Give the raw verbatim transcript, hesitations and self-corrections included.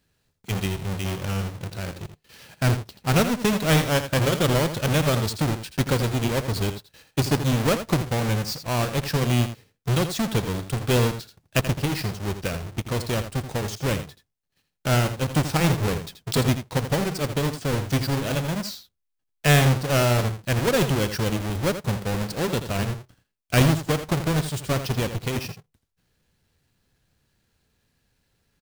in the in the um, entirety. Um, another thing I, I, I learned a lot, I never understood because I did the opposite, is that the web components are actually not suitable to build applications with them because they are too constrained uh, and too fine-grained. So the components are built for visual elements, and um, and what I do actually with web components all the time, I use web components to structure the application.